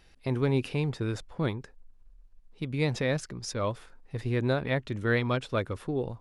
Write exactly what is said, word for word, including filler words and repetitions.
And when he came to this point, he began to ask himself if he had not acted very much like a fool.